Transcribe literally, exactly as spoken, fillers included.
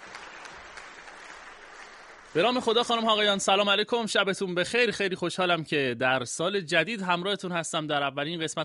به نام خدا. خانم آقایان سلام علیکم، شبتون بخیر. خیلی خوشحالم که در سال جدید همراهتون هستم در اولین قسمت